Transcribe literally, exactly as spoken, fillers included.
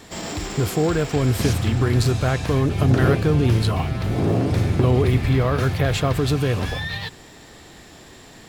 The Ford F one fifty brings the backbone America leans on. Low A P R or cash offers available.